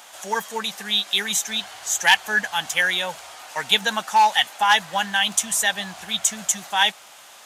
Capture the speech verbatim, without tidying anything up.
four forty-three Erie Street, Stratford, Ontario, or give them a call at five one nine two seven, three two two five.